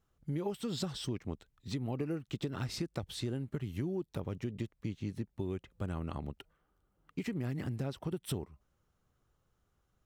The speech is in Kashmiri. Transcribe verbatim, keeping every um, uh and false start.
مےٚ اوس نہٕ زانٛہہ سوچمت ز ماڈیولر کچن آسہ تفصیلن پیٹھ یوت توجہ دتھ پیچیدٕ پٲٹھۍ بناونہٕ آمت۔ یہ چھ میانہ اندازہ کھۄتہٕ ژوٚر۔